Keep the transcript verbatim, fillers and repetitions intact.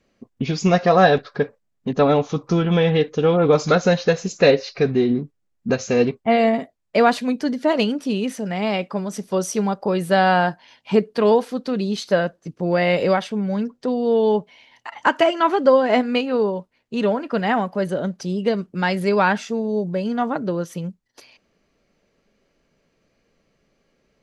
justo naquela época. Então é um futuro meio retrô. Eu gosto bastante dessa estética dele, da série. É, eu acho muito diferente isso, né? É como se fosse uma coisa retrofuturista. Tipo, é, eu acho muito até inovador. É meio irônico, né? Uma coisa antiga, mas eu acho bem inovador, assim.